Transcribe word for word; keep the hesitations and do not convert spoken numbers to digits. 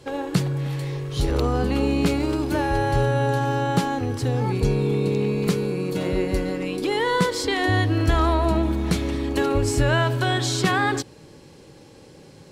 Surely you've learned to read it. You should know no sufficient.